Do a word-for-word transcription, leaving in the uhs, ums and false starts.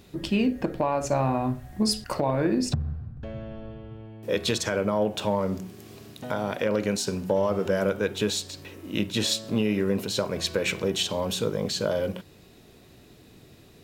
Kid, the plaza was closed. It just had an old-time uh, elegance and vibe about it that just, you just knew you were in for something special each time, sort of thing. So.